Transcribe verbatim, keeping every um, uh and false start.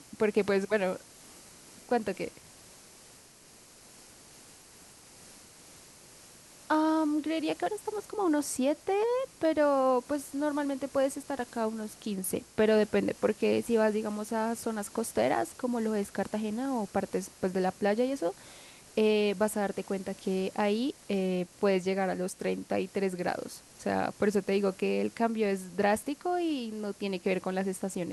Porque pues bueno, ¿cuánto que? Am, creería que ahora estamos como a unos siete, pero pues normalmente puedes estar acá a unos quince, pero depende, porque si vas, digamos, a zonas costeras, como lo es Cartagena o partes pues de la playa y eso, eh, vas a darte cuenta que ahí eh, puedes llegar a los treinta y tres grados. O sea, por eso te digo que el cambio es drástico y no tiene que ver con las estaciones.